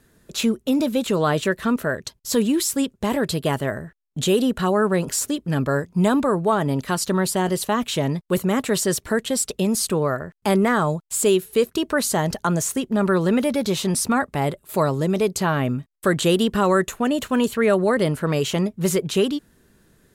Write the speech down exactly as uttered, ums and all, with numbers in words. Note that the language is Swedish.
to individualize your comfort so you sleep better together. J D Power ranks Sleep Number number one in customer satisfaction with mattresses purchased in-store. And now, save fifty percent on the Sleep Number Limited Edition Smart Bed for a limited time. For J D Power twenty twenty-three award information, visit J D